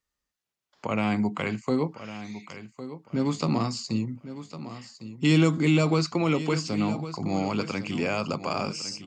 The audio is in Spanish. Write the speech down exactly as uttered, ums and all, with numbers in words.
para invocar el fuego. Para invocar el fuego. Me gusta más, sí. Me gusta más, sí. Y el, el agua es como lo Y el, opuesto, el ¿no? agua es como lo Como la opuesto, ¿no? tranquilidad, la Como la paz. tranquilidad.